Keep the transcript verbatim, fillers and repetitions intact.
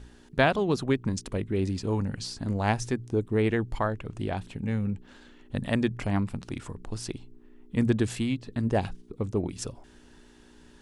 Battle was witnessed by Gracie's owners and lasted the greater part of the afternoon and ended triumphantly for Pussy in the defeat and death of the weasel.